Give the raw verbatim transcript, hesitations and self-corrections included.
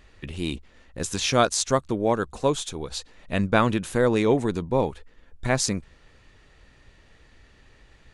he, as the shot struck the water close to us and bounded fairly over the boat, passing